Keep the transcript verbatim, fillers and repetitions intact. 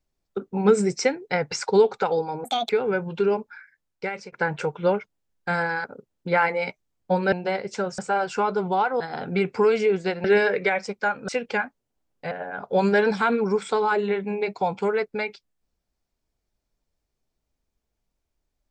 mız için e, psikolog da olmamız gerekiyor ve bu durum gerçekten çok zor. E, Yani onların da çalışması şu anda var olan e, bir proje üzerinde gerçekten çalışırken e, onların hem ruhsal hallerini kontrol etmek